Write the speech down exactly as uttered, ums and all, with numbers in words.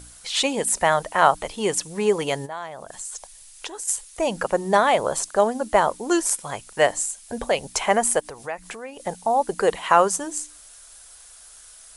She has found out that he is really a nihilist. Just think of a nihilist going about loose like this and playing tennis at the rectory and all the good houses.